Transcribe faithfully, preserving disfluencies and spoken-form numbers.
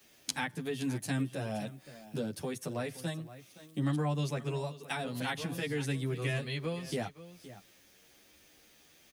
Activision's attempt at the Toys to Life thing. You remember all those like little uh, action figures that you would get? Amiibos? Yeah.